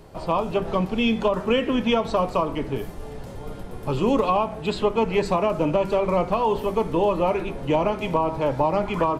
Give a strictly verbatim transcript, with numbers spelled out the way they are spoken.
साल जब company incorporate हुई थी आप सात साल के थे हजूर, आप जिस वक्त ये सारा धंधा चल रहा था उस वक्त दो हज़ार ग्यारह की बात है, बारह की बात